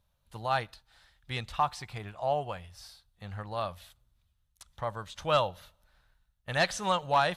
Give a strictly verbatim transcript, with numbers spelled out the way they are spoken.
Delight, be intoxicated always in her love. Proverbs twelve. An excellent wife